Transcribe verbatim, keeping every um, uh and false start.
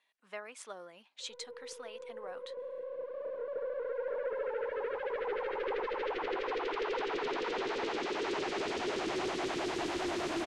Very slowly, she took her slate and wrote,